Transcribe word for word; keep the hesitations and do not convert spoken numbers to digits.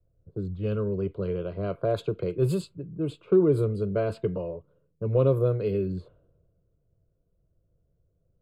is generally played at a half faster pace. It's just, there's truisms in basketball, and one of them is